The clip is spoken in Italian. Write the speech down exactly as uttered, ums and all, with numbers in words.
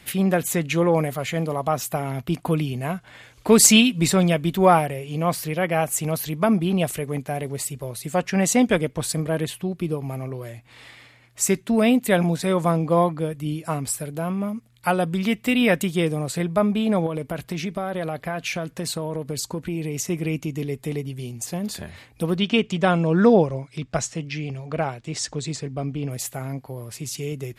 fin dal seggiolone facendo la pasta piccolina. Così bisogna abituare i nostri ragazzi, i nostri bambini a frequentare questi posti. Faccio un esempio che può sembrare stupido, ma non lo è. Se tu entri al Museo Van Gogh di Amsterdam, alla biglietteria ti chiedono se il bambino vuole partecipare alla caccia al tesoro per scoprire i segreti delle tele di Vincent. Sì. Dopodiché ti danno loro il pasteggino gratis, così se il bambino è stanco si siede,